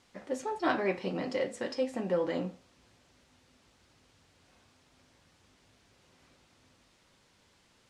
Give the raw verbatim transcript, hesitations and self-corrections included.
This one's not very pigmented, so it takes some building.